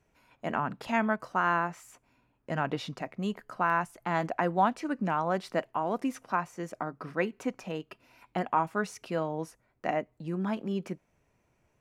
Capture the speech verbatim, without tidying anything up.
in on-camera class, in audition technique class, and I want to acknowledge that all of these classes are great to take and offer skills that you might need to